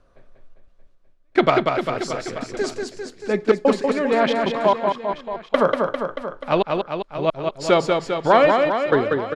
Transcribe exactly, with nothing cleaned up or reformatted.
Goodbye, goodbye, goodbye, goodbye, goodbye. This, this, this, like the most international call ever, ever, ever. I love, I love, I love, I love. So, so, so, Brian, Brian,